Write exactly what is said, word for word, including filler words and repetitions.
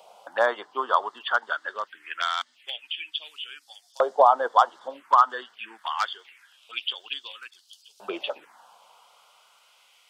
咧，亦都有啲親人喺嗰邊啊。望穿秋水望開關咧，反而通關咧要馬上去做呢個咧，就仲未曾。